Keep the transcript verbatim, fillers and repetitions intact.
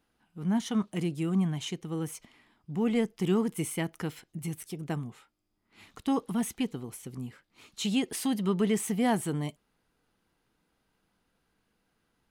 В нашем регионе насчитывалось более трех десятков детских домов. Кто воспитывался в них, чьи судьбы были связаны